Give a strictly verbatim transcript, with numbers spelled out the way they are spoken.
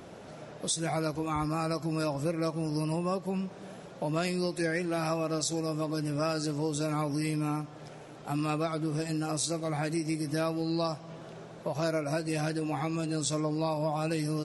يصلح لكم أعمالكم ويغفر لكم ذنوبكم ومن يطع الله ورسوله فقد فاز فوزا عظيما. أما بعد فإن أصدق الحديث كتاب الله وخير الهدي هدي محمد صلى الله عليه وسلم